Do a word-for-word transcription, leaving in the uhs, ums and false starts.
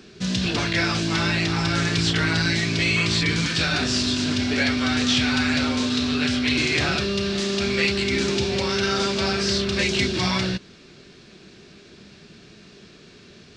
Pluck out my eyes, grind me to dust. Bear my child, lift me up. Make you one of us, make you part.